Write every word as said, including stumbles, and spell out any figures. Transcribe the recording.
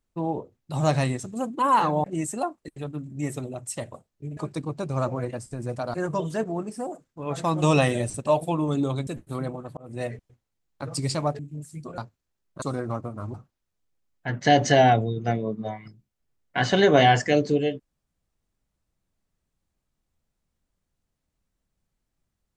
তো ধরা খাই গেছে, বলছে, না ও দিয়েছিলাম এই জন্য নিয়ে চলে যাচ্ছে। এখন করতে করতে ধরা পড়ে গেছে যে তারা এরকম যে বলিছে, ও সন্দেহ লেগে গেছে। তখন ওই লোককে ধরে মনে করো যে আর জিজ্ঞাসাবাদ তো না, চোরের ঘটনা। আচ্ছা আচ্ছা, বুঝলাম বুঝলাম। আসলে ভাই আজকাল চোরের